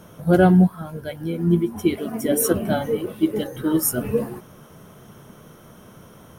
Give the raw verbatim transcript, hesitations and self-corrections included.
muhora muhanganye n'ibitero bya Satani bidatuza